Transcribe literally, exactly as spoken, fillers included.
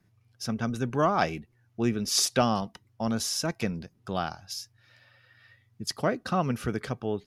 Sometimes the bride will even stomp on a second glass. It's quite common for the couple